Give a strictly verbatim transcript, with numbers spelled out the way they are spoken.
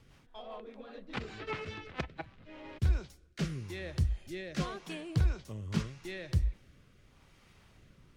All we wanna do is yeah, yeah, funky, uh-huh, yeah.